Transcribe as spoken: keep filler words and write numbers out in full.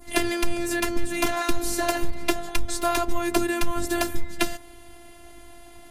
Enemies, enemies, we outside. Starboy, good and monster.